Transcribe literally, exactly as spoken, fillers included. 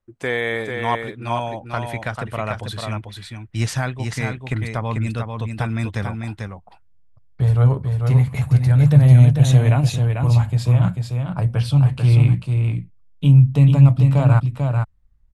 te no, apli- no no calificaste para la calificaste para la posición. posición. Y es algo Y es que, algo que me está que, que me volviendo está volviendo totalmente loco. totalmente loco. Pero tienes, Pero es tiene, cuestión de es cuestión de tener tener perseverancia, por más perseverancia, que por más sea. que sea. Hay Hay personas personas que que intentan intentan aplicar a aplicar